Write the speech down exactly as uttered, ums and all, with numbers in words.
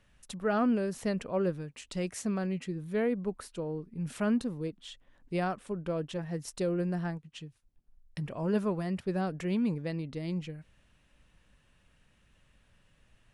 Mister Brownlow sent Oliver to take some money to the very bookstall in front of which the Artful Dodger had stolen the handkerchief, and Oliver went without dreaming of any danger.